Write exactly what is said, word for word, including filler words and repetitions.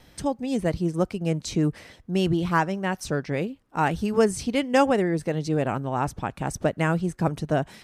told me is that he's looking into maybe having that surgery. Uh, he was he didn't know whether he was going to do it on the last podcast, but now he's come to the